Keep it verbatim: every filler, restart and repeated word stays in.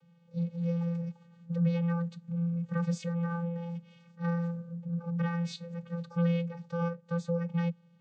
и добиение от професионалne branše, dakle od kolega, to, to su uvijek naj